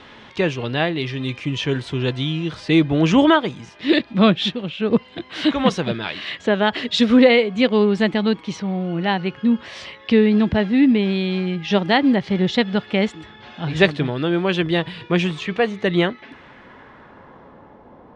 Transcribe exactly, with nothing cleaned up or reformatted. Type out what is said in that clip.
Journal et je n'ai qu'une seule chose à dire, c'est bonjour Maryse. Bonjour Jo. Comment ça va Maryse? Ça va, je voulais dire aux internautes qui sont là avec nous qu'ils n'ont pas vu, mais Jordan a fait le chef d'orchestre. Ah, exactement, Jordan. Non mais moi j'aime bien, moi je ne suis pas italien.